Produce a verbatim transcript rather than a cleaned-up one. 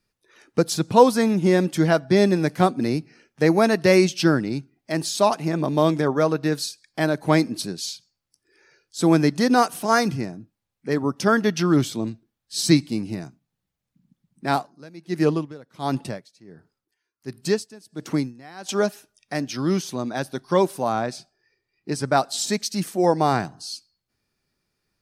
But supposing him to have been in the company, they went a day's journey and sought him among their relatives and acquaintances. So when they did not find him, they returned to Jerusalem seeking him. Now, let me give you a little bit of context here. The distance between Nazareth and Jerusalem, as the crow flies, is about sixty-four miles.